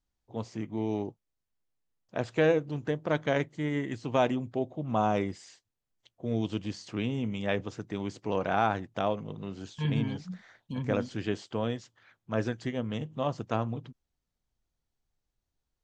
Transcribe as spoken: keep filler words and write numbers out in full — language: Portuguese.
consigo. Acho que é de um tempo para cá é que isso varia um pouco mais com o uso de streaming, aí você tem o explorar e tal no- nos streamings, Uhum, aquelas uhum. sugestões, mas antigamente, nossa, estava muito